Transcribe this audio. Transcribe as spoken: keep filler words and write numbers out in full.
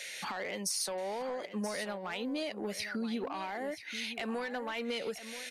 heart and soul, heart and more soul, in alignment with who you are, who you and more are, in alignment with